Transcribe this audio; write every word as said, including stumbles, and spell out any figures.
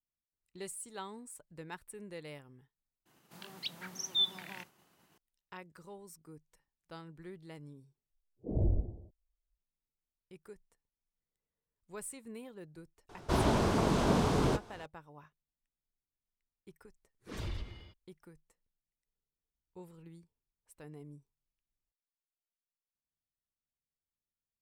Le silence de Martine Delerme. À grosses gouttes dans le bleu de la nuit. Écoute. Voici venir le doute. Frappe à la paroi. Écoute. Écoute. Ouvre-lui, c'est un ami.